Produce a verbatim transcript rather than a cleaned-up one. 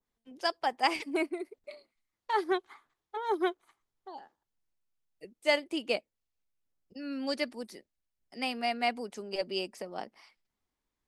सब पता है। चल ठीक है। मुझे पूछ। नहीं, मैं मैं पूछूंगी अभी एक सवाल।